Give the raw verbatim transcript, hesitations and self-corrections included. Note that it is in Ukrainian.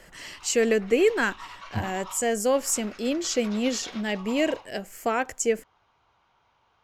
що людина – це зовсім інше, ніж набір фактів,